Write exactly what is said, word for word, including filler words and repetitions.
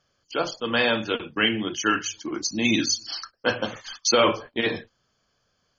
just the man to bring the church to its knees. So, it,